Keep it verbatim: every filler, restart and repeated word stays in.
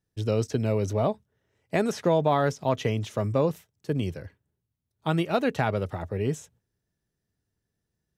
There's those to no as well. And the scroll bars all changed from both to neither. On the other tab of the properties,